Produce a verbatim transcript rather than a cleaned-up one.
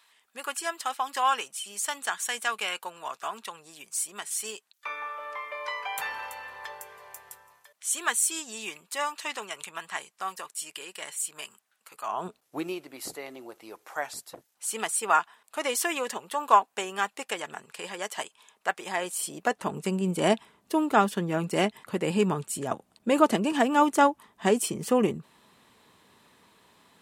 美國之音採訪咗嚟自新澤西州嘅共和黨眾議員史密斯。史密斯議員將推動人權問題當作自己嘅使命。佢講 We need to be standing with the oppressed. 史密斯話佢哋需要同中國被壓迫嘅人民企喺一齊，特別係持不同政見者、宗教信仰者，佢哋希望自由。美國曾經喺歐洲、喺前蘇聯